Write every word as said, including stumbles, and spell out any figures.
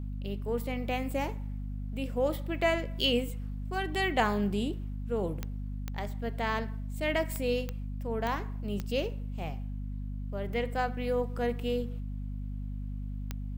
एक और सेंटेंस है, the hospital is further down the road. अस्पताल सड़क से थोड़ा नीचे है। फर्दर का प्रयोग करके